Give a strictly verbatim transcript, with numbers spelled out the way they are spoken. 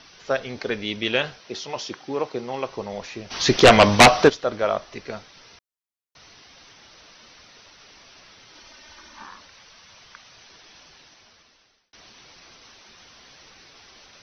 incredibile e sono sicuro che non la conosci. Si chiama Battlestar Galactica.